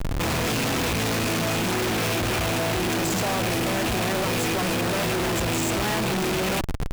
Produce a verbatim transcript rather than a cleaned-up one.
American Airlines Flight eleven as it slammed into the